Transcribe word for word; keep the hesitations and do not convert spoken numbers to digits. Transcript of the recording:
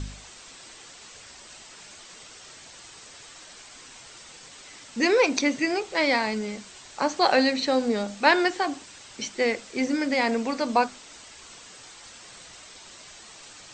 Değil mi? Kesinlikle yani. Asla öyle bir şey olmuyor. Ben mesela işte İzmir'de yani burada bak